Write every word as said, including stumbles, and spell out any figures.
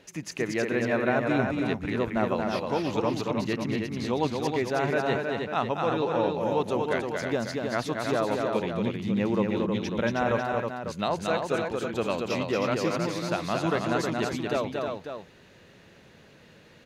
Stické vyjadrenia v rádiu, kde prirovnával školu s rómskymi deťmi v zoologickej záhrade a hovoril o úvodzovkách cigánskych asociálov, ktorí nikdy neurobili nič pre národ. Znalca, ktorý posudzoval, či ide o rasizmus, sa Mazurek na súde pýtal: